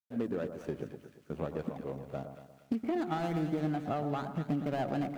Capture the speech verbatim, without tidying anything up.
made the right decision. That's where I guess I'm going with that. You've kind of already given us a lot to think about when it